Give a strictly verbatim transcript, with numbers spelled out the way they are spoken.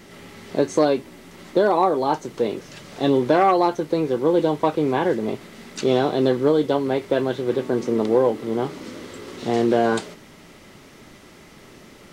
It's like, there are lots of things. And there are lots of things that really don't fucking matter to me. You know? And they really don't make that much of a difference in the world, you know? And, uh...